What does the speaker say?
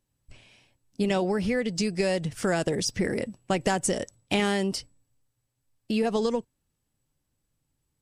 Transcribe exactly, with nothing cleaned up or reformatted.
you know, we're here to do good for others, period. Like, that's it. And you have a little